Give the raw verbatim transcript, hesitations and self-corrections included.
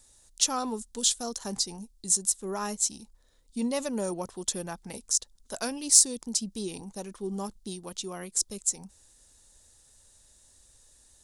Charm of bushveld hunting is its variety. You never know what will turn up next, the only certainty being that it will not be what you are expecting.